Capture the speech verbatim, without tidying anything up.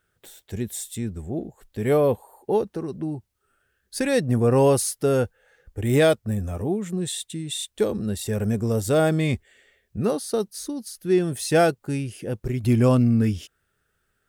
тридцати двух-трех от роду, среднего роста, приятной наружности, с темно-серыми глазами, но с отсутствием всякой определенной